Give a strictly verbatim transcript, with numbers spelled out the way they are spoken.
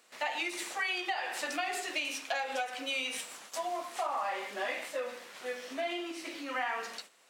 that used free notes. So most of these um, guys can use four or five notes, so we're mainly sticking around